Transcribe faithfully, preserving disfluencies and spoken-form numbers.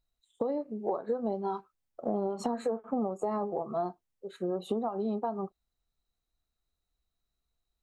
所以我认为呢，嗯，像是父母在我们就是寻找另一半的